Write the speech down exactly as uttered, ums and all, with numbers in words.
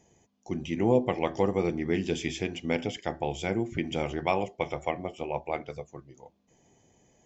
Continua per la corba de nivell de sis-cents metres cap al zero fins a arribar a les plataformes de la planta de formigó.